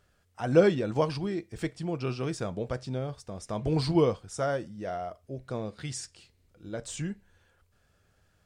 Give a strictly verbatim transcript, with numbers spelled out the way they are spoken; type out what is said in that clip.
à l'œil, à le voir jouer, effectivement, Josh Jory, c'est un bon patineur, c'est un, c'est un bon joueur. Ça, il n'y a aucun risque là-dessus.